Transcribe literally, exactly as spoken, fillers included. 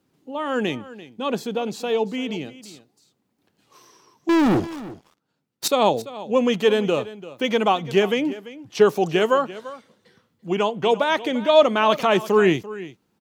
Learning. Notice it doesn't say obedience. Ooh. So, when we get into thinking about giving, cheerful giver, we don't go back and go to Malachi three.